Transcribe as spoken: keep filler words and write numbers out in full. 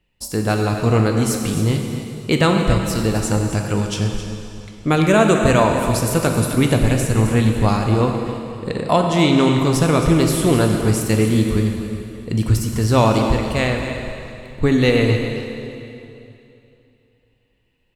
dalla corona di spine e da un pezzo della Santa Croce. Malgrado però fosse stata costruita per essere un reliquario, eh, oggi non conserva più nessuna di queste reliquie, di questi tesori, perché quelle